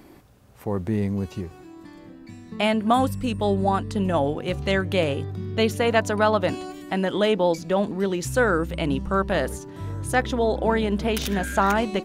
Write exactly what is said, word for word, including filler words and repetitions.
for being with you. And most people want to know if they're gay. They say that's irrelevant and that labels don't really serve any purpose. Sexual orientation aside, the